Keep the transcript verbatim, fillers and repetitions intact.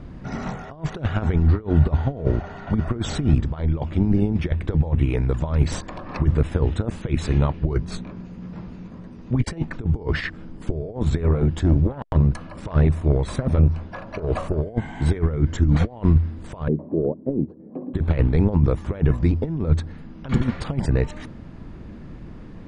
After having drilled the hole, we proceed by locking the injector body in the vise, with the filter facing upwards. We take the bush four zero two one five four seven or four zero two one five four eight, depending on the thread of the inlet, and we tighten it